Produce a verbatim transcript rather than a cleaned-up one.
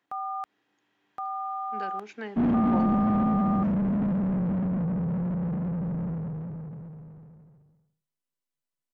Дорожные приколы.